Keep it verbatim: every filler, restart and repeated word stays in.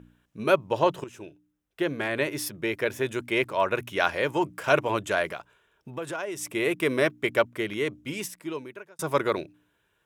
میں بہت خوش ہوں کہ میں نے اس بیکر سے جو کیک آرڈر کیا ہے وہ گھر پہنچ جائے گا، بجائے اس کے کہ میں پک اپ کے لیے بیس کلومیٹر کا سفر کروں۔